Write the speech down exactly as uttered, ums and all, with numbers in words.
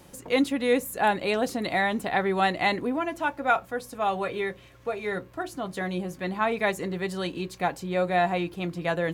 Let's introduce um, Ailish and Aaron to everyone, and we want to talk about, first of all, what your what your personal journey has been, how you guys individually each got to yoga, how you came together,